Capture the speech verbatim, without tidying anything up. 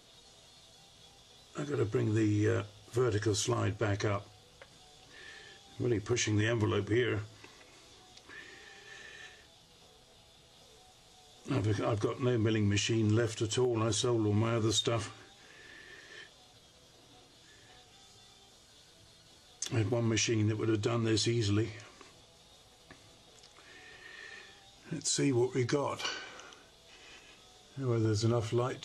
I've got to bring the uh, vertical slide back up. I'm really pushing the envelope here. I've, I've got no milling machine left at all. I sold all my other stuff. I had one machine that would have done this easily. Let's see what we got. Whether there's enough light